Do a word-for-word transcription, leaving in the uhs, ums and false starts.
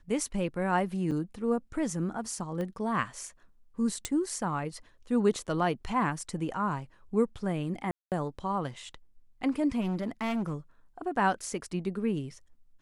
This paper I viewed through a prism of solid glass, whose two sides through which the light passed to the eye were plain and well polished, and contained an angle of about sixty degrees,